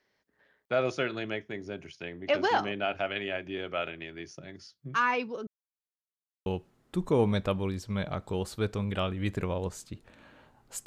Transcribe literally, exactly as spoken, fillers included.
That'll certainly make things interesting because you may not have any idea about any of these things. I will. O tukovom metabolizme ako o svetom gráli vytrvalosti.